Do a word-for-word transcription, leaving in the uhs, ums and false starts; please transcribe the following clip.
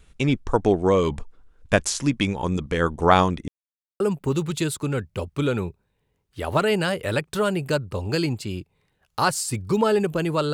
any purple robe that's sleeping on the bare ground. పొదుపు చేసుకున్న డబ్బులను ఎవరైనా ఎలక్ట్రానిక్గా దొంగిలించి, ఆ సిగ్గుమాలిన పని వల్ల